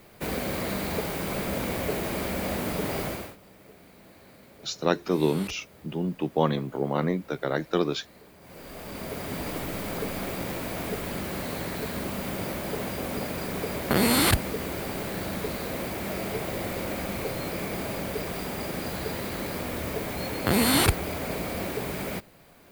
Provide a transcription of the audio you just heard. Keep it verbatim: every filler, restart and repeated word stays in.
Es tracta, doncs, d'un topònim romànic de caràcter descriptiu.